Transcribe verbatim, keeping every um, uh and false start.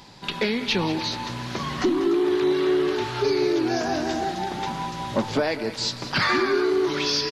Angels are faggots.